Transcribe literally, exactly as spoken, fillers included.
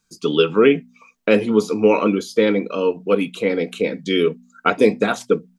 delivery, and he was more understanding of what he can and can't do. I think that's the